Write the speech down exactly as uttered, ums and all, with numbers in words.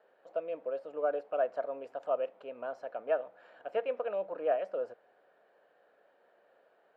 También por estos lugares para echarle un vistazo a ver qué más ha cambiado. Hacía tiempo que no ocurría esto desde